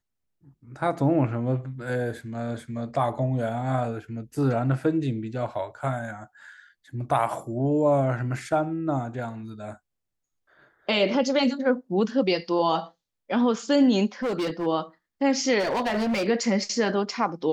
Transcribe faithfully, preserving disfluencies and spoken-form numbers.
它总有什么呃什么什么大公园啊，什么自然的风景比较好看呀，什么大湖啊，什么山呐、这样子的。哎，它这边就是湖特别多，然后森林特别多，但是我感觉每个城市的都差不多。